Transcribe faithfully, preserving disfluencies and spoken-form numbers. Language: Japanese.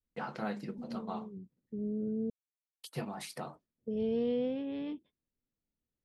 で働いてる方がうん。うーん。来てました。ええ。